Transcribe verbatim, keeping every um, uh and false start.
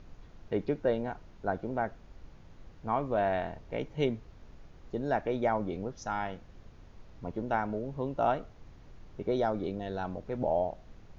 Thì trước tiên á, là chúng ta nói về cái theme, chính là cái giao diện website mà chúng ta muốn hướng tới. Thì cái giao diện này là một cái bộ